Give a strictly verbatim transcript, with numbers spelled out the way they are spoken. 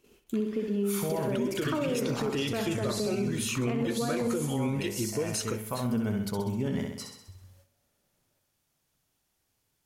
For toutes les pistes étaient écrites par Angus Young, Malcolm Young et Bon Scott.